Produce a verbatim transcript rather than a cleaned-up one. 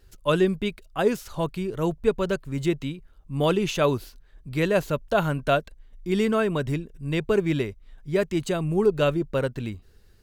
Olympic ice hockey रौप्यपदक विजेती Molly शाउस गेल्या सप्ताहांतात इलिनॉयमधील नेपरविले या तिच्या मूळ गावी परतली.